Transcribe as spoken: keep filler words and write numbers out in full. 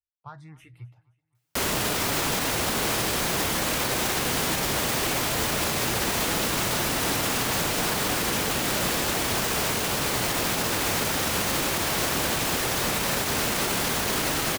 Pagini citite.